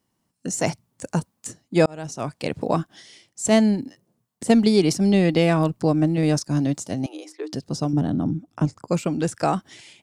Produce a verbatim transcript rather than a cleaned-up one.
sätt att göra saker på. Sen, sen blir det som nu, det jag håller på med nu, jag ska ha en utställning i slutet på sommaren om allt går som det ska.